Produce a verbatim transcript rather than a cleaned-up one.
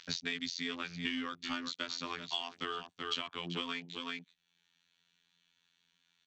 As Navy SEAL and New York Times bestselling author, Jocko Willink.